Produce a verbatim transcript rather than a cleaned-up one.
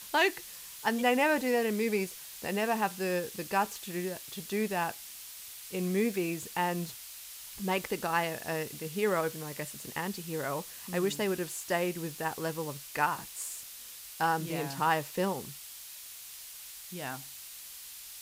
Like, and they never do that in movies. They never have the, the guts to do that, to do that in movies and make the guy a, a, the hero, even though I guess it's an anti-hero. Mm. I wish they would have stayed with that level of guts um, yeah. the entire film. Yeah.